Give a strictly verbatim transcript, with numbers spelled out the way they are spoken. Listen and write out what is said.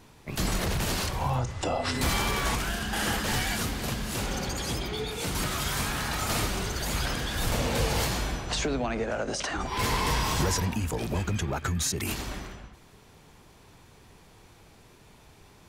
What the f- I just really want to get out of this town. Resident Evil, welcome to Raccoon City.